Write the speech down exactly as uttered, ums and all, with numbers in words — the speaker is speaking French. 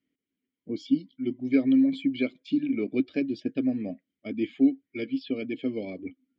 Aussi, le Gouvernement suggère-t-il le retrait de cet amendement ; à défaut, l'avis serait défavorable.